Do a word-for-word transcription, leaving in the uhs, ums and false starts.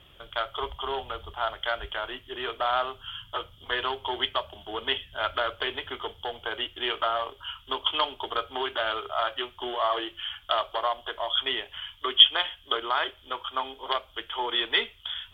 การครุฑโครงในสถานการณ์ในการริเรียวดาลเมโรโควิดต่อผมบุญนี่แต่เป็นนี่คือกำปงแต่ริเรียวดาลนกน้องกบรัดมวยแต่ยังกูเอาบารมเป็นออกนี่โดยเฉพาะโดยไลท์นกน้องรัฐวิกตอเรียนี่